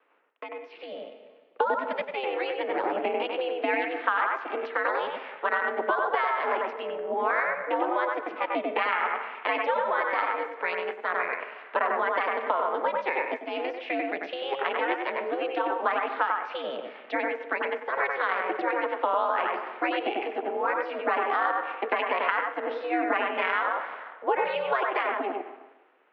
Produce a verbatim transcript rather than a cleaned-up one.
and tea. Both for the same reason, really. They make me very hot internally. When I'm in the bubble bath, I like to be warm. No one wants a tepid bath. And I don't want that in the spring and the summer. But I want that in the fall and the winter. The same is true for tea. I notice I really don't like hot tea during the spring and the summertime. But during the fall, I crave it because it warms you right up. In fact, I have some here right now. What are you like that with?